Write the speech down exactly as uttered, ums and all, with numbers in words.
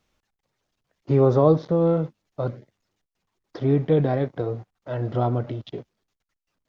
He was also a theatre director and drama teacher.